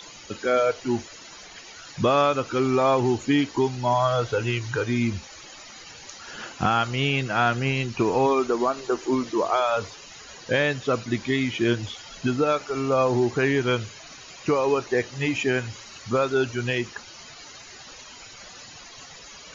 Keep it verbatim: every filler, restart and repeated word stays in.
wabarakatuh. Barakallahu fikum ma Salim Kareem. Ameen, Ameen to all the wonderful du'as and supplications. Jazakallahu khairan to our technician, Brother Junaid.